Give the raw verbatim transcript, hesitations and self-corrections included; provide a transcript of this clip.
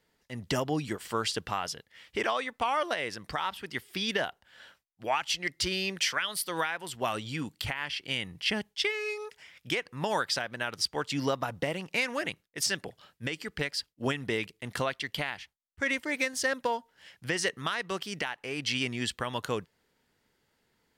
and double your first deposit. Hit all your parlays and props with your feet up. Watching your team trounce the rivals while you cash in. Cha-ching! Get more excitement out of the sports you love by betting and winning. It's simple. Make your picks, win big, and collect your cash. Pretty freaking simple. Visit my bookie dot a g and use promo code